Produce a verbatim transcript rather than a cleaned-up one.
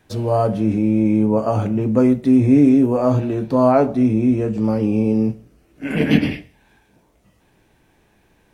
अज़वाजिही व अहलि बैतिही व अहलि ताअतिही अजमईन।